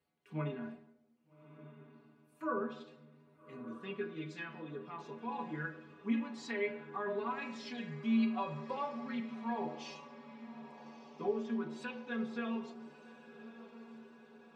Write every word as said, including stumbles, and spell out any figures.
twenty-nine. First, and we think of the example of the Apostle Paul here, we would say our lives should be above reproach. Those who would set themselves